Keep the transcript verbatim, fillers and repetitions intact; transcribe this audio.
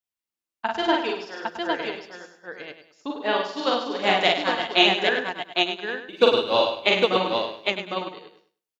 I feel like it was her I feel her like it was her ex. her ex. Who else who else would have that kind of anger that kind of anger He killed a dog. He and killed a motive dog. and motive?